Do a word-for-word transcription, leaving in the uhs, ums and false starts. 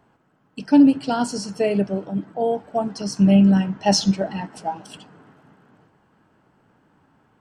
Economy class is available on all Qantas mainline passenger aircraft.